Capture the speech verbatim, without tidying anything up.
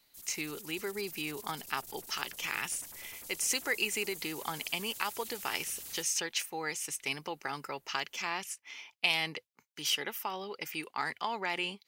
to leave a review on Apple Podcasts. It's super easy to do on any Apple device. Just search for Sustainable Brown Girl Podcast and be sure to follow if you aren't already.